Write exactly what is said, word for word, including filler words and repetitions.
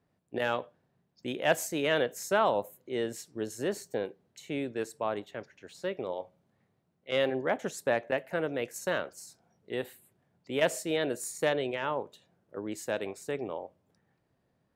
Now, the S C N itself is resistant to this body temperature signal, and in retrospect, that kind of makes sense. If the S C N is sending out a resetting signal,